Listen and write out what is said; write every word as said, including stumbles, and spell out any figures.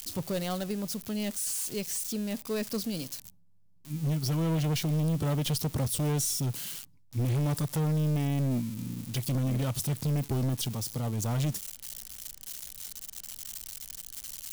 spokojený, ale nevím moc úplně, jak, jak s tím, jako, jak to změnit. Mě zaujalo, že vaše umění právě často pracuje s nehmatatelnými, řekněme někdy abstraktními pojmy, třeba právě zážitky.